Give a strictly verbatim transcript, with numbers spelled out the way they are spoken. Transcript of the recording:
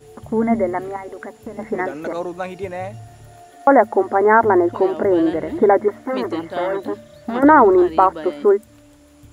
alcune della mia educazione finanziaria. Vuole accompagnarla nel comprendere che la gestione del soldi non ha un impatto sul